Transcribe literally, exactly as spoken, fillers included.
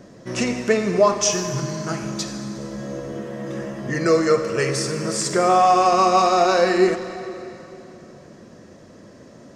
Keeping watch in the night, you know your place in the sky.